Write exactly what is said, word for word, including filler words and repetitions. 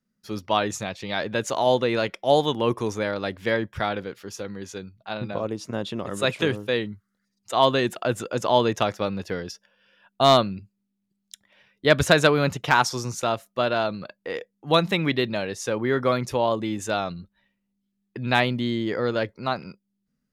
was body snatching. I, that's all they like. All the locals there are like very proud of it for some reason. I don't know. Body snatching. It's arbitrary. Like their thing. It's all they. It's, it's it's all they talked about in the tours. Um, yeah. Besides that, we went to castles and stuff. But um, it, one thing we did notice. So we were going to all these um, ninety or like not